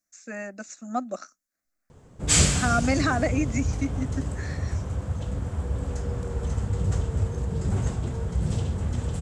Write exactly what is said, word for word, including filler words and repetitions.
بس بس في المطبخ. هاعملها على إيدي.